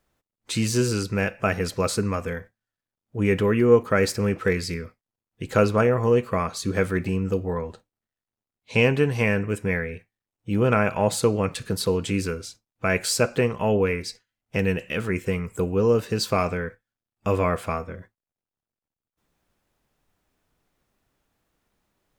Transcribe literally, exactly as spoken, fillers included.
Jesus is met by his Blessed Mother. We adore you, O Christ, and we praise you, because by your holy cross you have redeemed the world. Hand in hand with Mary, you and I also want to console Jesus by accepting always and in everything the will of his Father, of our Father.